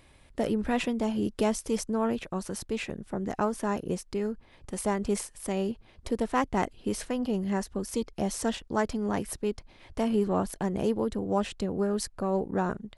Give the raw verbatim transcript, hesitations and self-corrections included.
The impression that he gets his knowledge or suspicion from the outside is due, the scientists say, to the fact that his thinking has proceeded at such lightning-like speed that he was unable to watch the wheels go round.